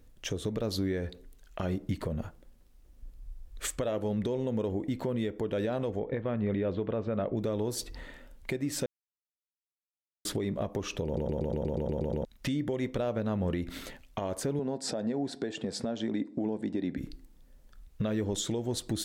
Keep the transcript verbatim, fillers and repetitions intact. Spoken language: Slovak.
čo zobrazuje aj ikona. V pravom dolnom rohu ikony je podľa Jánovho evanjelia zobrazená udalosť, kedy sa svojim apoštolom. Tí boli práve na mori a celú noc sa neúspešne snažili uloviť ryby. Na jeho slovo spustili